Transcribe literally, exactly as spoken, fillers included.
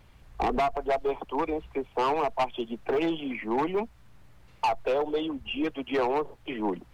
A data de abertura e inscrição é a partir de três de julho até o meio-dia do dia onze de julho.